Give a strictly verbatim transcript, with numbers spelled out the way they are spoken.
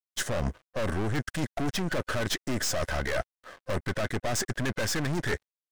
form और रोहित की coaching का खर्च एक साथ आ गया और पिता के पास इतने पैसे नहीं थे